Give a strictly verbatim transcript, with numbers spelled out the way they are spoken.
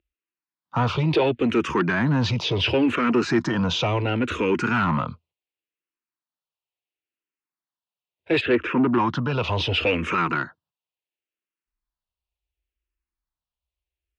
Haar vriend opent het gordijn en ziet zijn schoonvader zitten in een sauna met grote ramen. Hij schrikt van de blote billen van zijn schoonvader.